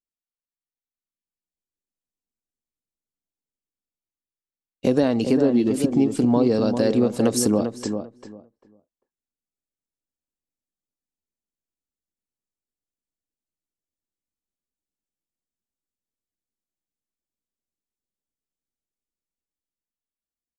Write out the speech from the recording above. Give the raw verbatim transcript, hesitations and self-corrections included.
ايه ده؟ يعني كده بيبقى في اتنين في المية بقى تقريبا في نفس الوقت.